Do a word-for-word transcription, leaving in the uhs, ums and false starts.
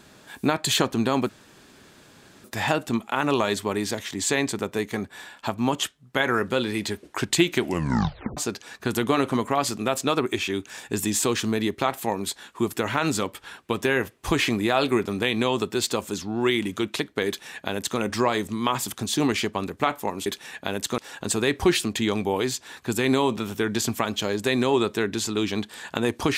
not to shut them down, but to help them analyse what he's actually saying so that they can have much better ability to critique it because they're going to come across it. And that's another issue, is these social media platforms who have their hands up, but they're pushing the algorithm. They know that this stuff is really good clickbait and it's going to drive massive consumership on their platforms. And it's going to, and so they push them to young boys because they know that they're disenfranchised, they know that they're disillusioned, and they push